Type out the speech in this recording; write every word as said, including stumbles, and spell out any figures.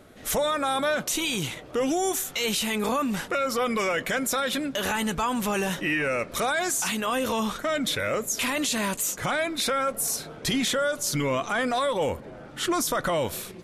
Vorname? T. Beruf? Ich häng rum. Besondere Kennzeichen? Reine Baumwolle. Ihr Preis? Ein Euro. Kein Scherz? Kein Scherz. Kein Scherz. T-Shirts nur ein Euro. Schlussverkauf.